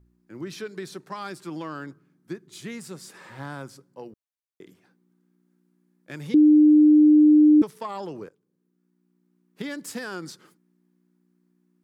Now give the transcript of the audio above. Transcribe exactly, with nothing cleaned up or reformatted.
And we shouldn't be surprised to learn that Jesus has a way. And he to follow it. He intends